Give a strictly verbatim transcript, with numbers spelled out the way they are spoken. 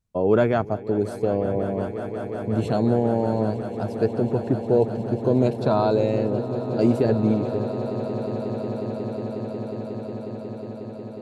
Ora che ha fatto questo, diciamo, aspetto un po' più pop, più commerciale, ma gli si addice.